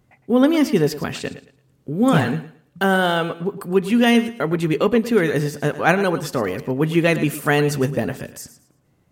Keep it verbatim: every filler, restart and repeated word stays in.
Well, let me ask you this question. One, yeah. um, w- would you guys, or would you be open to, or is this, I don't know what the story is, but would you guys be friends with benefits?